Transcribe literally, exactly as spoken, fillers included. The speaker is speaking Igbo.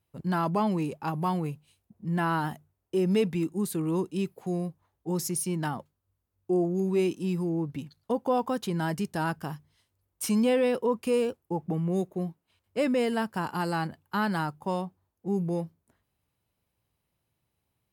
na-agbanwe agbanwe na-emebi usoro ịkụ osisi na owuwe ihe ubi. Oke ọkọchị na-adịte aka tinyere oke okpomọkụ emeela ka ala a na-akọ ugbo